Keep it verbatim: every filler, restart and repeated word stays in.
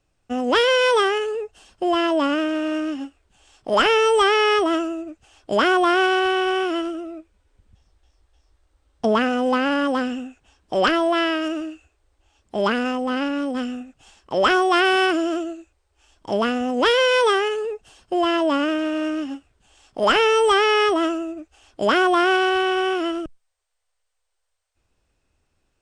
La la la la la la la la la la la la la la la la la la la la la la la la la la la.